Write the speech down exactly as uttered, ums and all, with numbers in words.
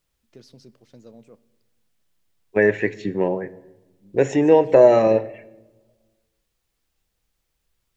quelles sont ses prochaines aventures. Ouais, effectivement, ouais. Bah, sinon, Merci, je vais t'as,